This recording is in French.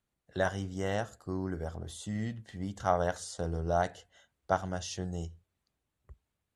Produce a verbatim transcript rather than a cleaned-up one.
La rivière coule vers le sud puis traverse le lac Parmachenee.